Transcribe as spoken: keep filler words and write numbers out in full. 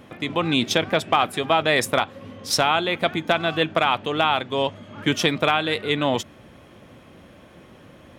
Bonni cerca spazio, va a destra, sale Capitana del Prato, largo, più centrale e nostro.